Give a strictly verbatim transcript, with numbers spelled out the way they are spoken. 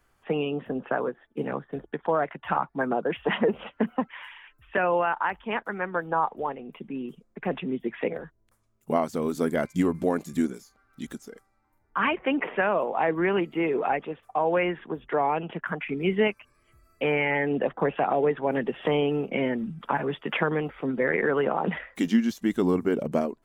singing since I was, you know, since before I could talk, my mother says. So uh, I can't remember not wanting to be a country music singer. Wow. So it's like you were born to do this, you could say. I think so. I really do. I just always was drawn to country music. And, of course, I always wanted to sing, and I was determined from very early on. Could you just speak a little bit about